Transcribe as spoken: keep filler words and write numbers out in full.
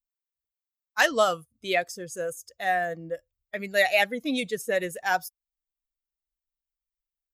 I love The Exorcist, and I mean, like, everything you just said is abs